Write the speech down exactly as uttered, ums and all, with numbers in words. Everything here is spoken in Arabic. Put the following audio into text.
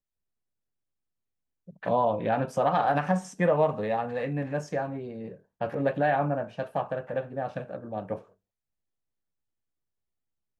اه يعني بصراحه انا حاسس كده برضه، يعني لان الناس يعني هتقول لك لا يا عم انا مش هدفع تلات آلاف جنيه عشان اتقابل مع الدكتور.